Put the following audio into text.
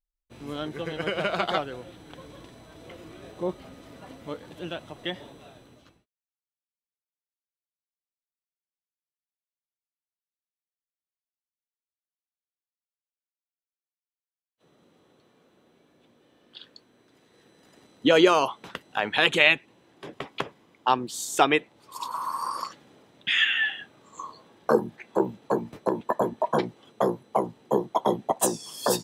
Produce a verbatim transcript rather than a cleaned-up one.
이번엔 좀 이거 해야 되고. 꼭. 뭐 일단 갈게. Yo yo, I'm Hellcat. I'm Summit.